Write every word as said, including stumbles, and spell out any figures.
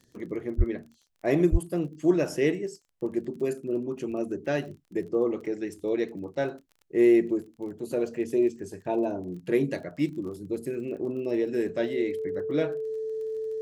Porque, por ejemplo, mira, a mí me gustan full las series porque tú puedes tener mucho más detalle de todo lo que es la historia como tal. Eh, pues porque tú sabes que hay series que se jalan treinta capítulos, entonces tienes un, un nivel de detalle espectacular.